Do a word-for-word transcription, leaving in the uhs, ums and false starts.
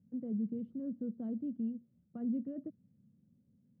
educational society की पंजीकृत